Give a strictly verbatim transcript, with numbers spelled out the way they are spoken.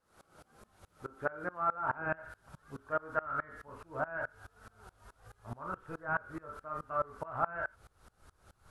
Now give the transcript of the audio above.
जो चलने वाला है उसका विधान अनेक पशु है, मनुष्य जाति अत्यंत अल्प है,